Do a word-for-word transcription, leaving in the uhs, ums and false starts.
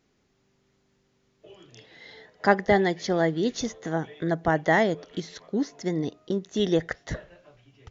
когда на человечество нападает искусственный интеллект